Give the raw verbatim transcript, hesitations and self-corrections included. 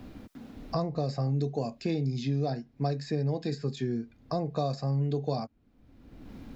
アンカーサウンドコア ケーにじゅうアイ マイク性能テスト中。アンカーサウンドコア